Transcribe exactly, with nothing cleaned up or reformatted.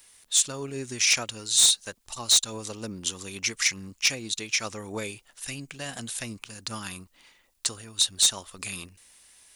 Slowly the shudders that passed over the limbs of the Egyptian chased each other away, faintly and faintly dying, till he was himself again.